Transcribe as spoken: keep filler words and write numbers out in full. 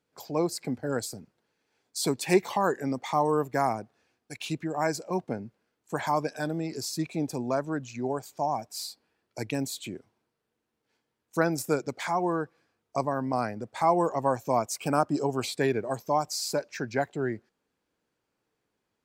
close comparison. So take heart in the power of God, but keep your eyes open for how the enemy is seeking to leverage your thoughts against you. Friends, the, the power of our mind, the power of our thoughts cannot be overstated. Our thoughts set trajectory